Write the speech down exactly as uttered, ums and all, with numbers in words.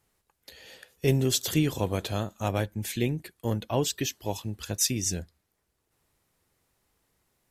Industrieroboter arbeiten flink und ausgesprochen präzise.